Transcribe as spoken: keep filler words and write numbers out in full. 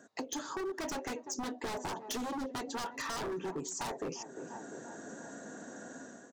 Edrychwn gydag eitmygydd ar dri neu bedwar can rydw i sefyll.